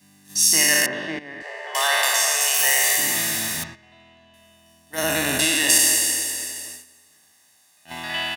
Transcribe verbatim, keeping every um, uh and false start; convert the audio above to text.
Stand here, quiet, rather than do this.